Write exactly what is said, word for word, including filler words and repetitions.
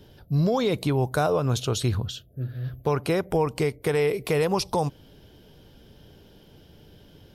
muy equivocado a nuestros hijos. Uh-huh. ¿Por qué? Porque cre- queremos comp-